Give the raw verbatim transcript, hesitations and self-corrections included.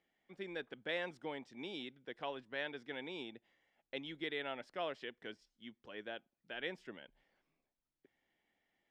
something that the band's going to need, the college band is going to need, and you get in on a scholarship because you play that, that instrument.